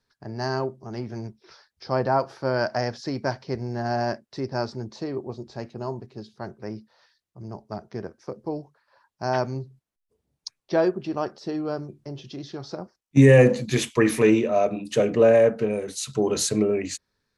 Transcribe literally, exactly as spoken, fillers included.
and now, and even tried out for A F C back in uh, two thousand two. It wasn't taken on because, frankly, I'm not that good at football. Um, Joe, would you like to um, introduce yourself? Yeah, just briefly, um, Joe Blair, been a supporter similarly